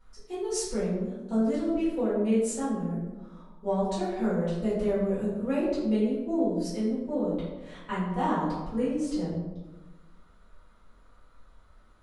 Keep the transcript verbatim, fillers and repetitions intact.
In the spring, a little before midsummer, Walter heard that there were a great many wolves in the wood, and that pleased him.